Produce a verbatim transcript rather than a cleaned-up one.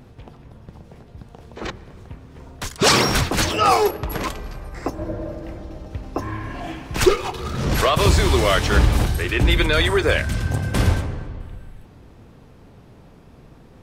Bravo Zulu, Archer. They didn't even know you were there.